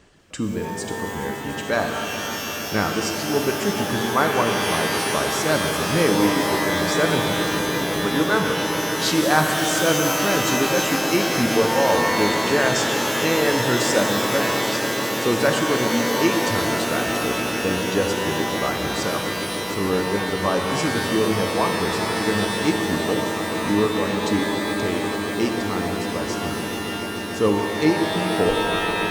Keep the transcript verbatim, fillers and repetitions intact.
Two minutes to prepare each batch. Now, this is a little bit tricky because you might want to divide this by seven. So, hey, we prepare seven people. But you remember, she asked seven friends, so there's actually eight people involved. There's Jess and her seven friends. So it's actually going to be eight times faster than Jess did it by herself. So we're going to divide, this is if you only have one person. If you're going to have eight people, you are going to take eight times less time. So eight people